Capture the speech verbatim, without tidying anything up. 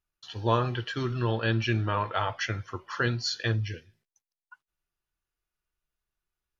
Longitudinal engine mount option for Prince engine.